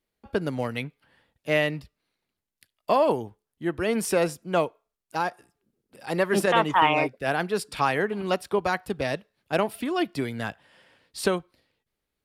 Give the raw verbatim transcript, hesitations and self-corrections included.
up in the morning and, oh, your brain says, no, I I never said anything tired. like that. I'm just tired and let's go back to bed. I don't feel like doing that. So